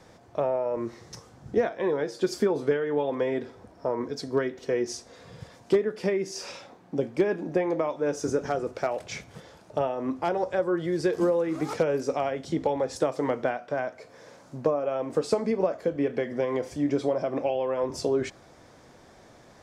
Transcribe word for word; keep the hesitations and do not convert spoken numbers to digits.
Um, yeah, anyways, just feels very well made. Um, it's a great case. Gator case, the good thing about this is it has a pouch. Um, I don't ever use it really because I keep all my stuff in my backpack. But um, for some people that could be a big thing if you just want to have an all-around solution.